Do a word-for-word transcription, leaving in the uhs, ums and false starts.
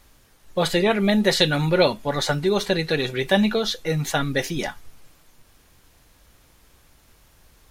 Posteriormente se nombró por los antiguos territorios británicos en Zambezia.